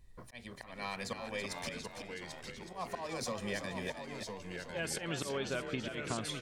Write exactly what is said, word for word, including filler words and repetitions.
Thank you for coming on. As always, please, always, please. I want to follow you on social media. I can do that. Yeah, same as always at P J Constantine.